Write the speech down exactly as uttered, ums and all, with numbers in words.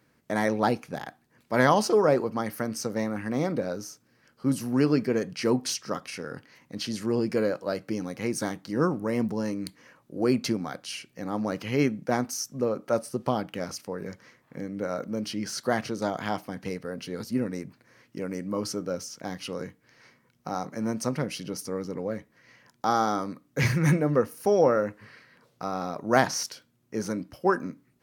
And I like that. But I also write with my friend Savannah Hernandez, who's really good at joke structure. And she's really good at like being like, hey, Zach, you're rambling way too much. And I'm like, hey, that's the that's the podcast for you. And uh, then she scratches out half my paper and she goes, you don't need you don't need most of this, actually. Um, and then sometimes she just throws it away. Um, and then number four, uh, rest is important.